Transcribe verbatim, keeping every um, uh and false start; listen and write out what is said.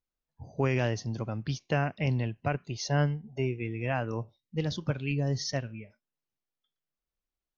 Juega de centrocampista en el Partizan de Belgrado de la Superliga de Serbia.